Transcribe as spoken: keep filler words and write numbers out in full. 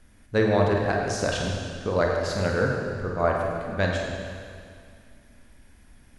They wanted at the session to elect a senator and provide for the convention.